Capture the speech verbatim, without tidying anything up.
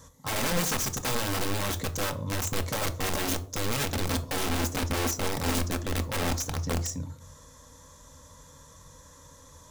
Ale nemyslel si to tak neviem, až keď to vlastne Keller povedal, že to nie je príbeh o ľuďmi stratili svoj, ale že to je príbeh o ľuďmi stratených synoch.